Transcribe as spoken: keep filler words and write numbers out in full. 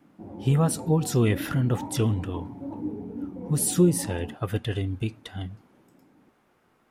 He was also a friend of John Doe, whose suicide affected him big time.